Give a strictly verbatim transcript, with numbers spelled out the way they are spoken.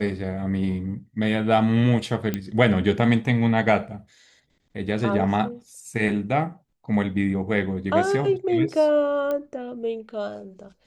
Ella a mí me da mucha felicidad. Bueno, yo también tengo una gata. Ella se Ah, llama sí. Zelda, como el videojuego. ¿Llegaste a Ay, me una vez? encanta, me encanta.